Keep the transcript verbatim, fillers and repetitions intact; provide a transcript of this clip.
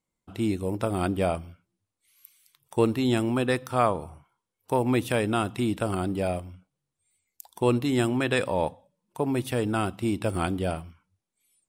ที่ของทหารยามคนที่ยังไม่ได้เข้าก็ไม่ใช่หน้าที่ทหารยามคนที่ยังไม่ได้ออกก็ไม่ใช่หน้าที่ทหารยาม